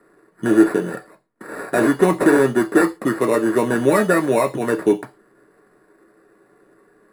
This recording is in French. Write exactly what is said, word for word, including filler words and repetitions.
mes S M S. Ajoutons sur le de texte qu'il faudra désormais moins d'un mois pour mettre au